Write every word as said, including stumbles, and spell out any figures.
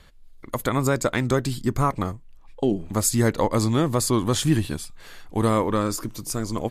auf der anderen Seite eindeutig ihr Partner. Oh. Was sie halt auch, also ne, was so, was schwierig ist. Oder, oder es gibt sozusagen so eine